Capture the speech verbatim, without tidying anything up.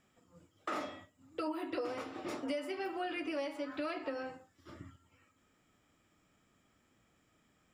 Toy toy, जैसे मैं बोल रही थी वैसे टोय टोय।